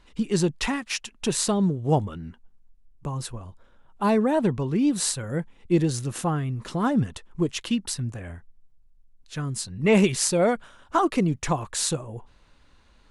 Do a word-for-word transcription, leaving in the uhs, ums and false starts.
He is attached to some woman. Boswell. I rather believe, sir, it is the fine climate which keeps him there. Johnson. Nay, sir, how can you talk so?